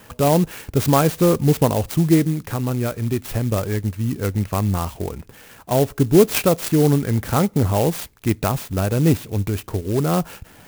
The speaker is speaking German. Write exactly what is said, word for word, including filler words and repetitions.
Lockdown. Das meiste, muss man auch zugeben, kann man ja im Dezember irgendwie irgendwann nachholen. Auf Geburtsstationen im Krankenhaus geht das leider nicht und durch Corona